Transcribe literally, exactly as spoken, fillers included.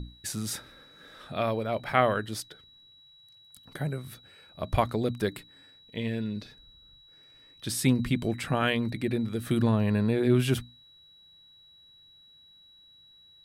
places uh, without power, just kind of apocalyptic, and just seeing people trying to get into the food line, and it, it was just